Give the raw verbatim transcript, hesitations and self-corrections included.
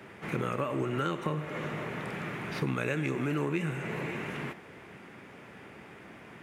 كما رأوا الناقة ثم لم يؤمنوا بها.